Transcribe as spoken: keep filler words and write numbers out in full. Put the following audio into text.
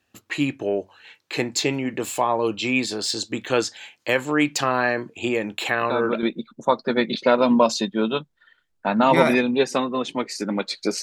people continued to follow Jesus is because every time he encountered Böyle bir ufak tefek işlerden bahsediyordun. Yani ne Yeah. yapabilirim diye sana danışmak istedim açıkçası.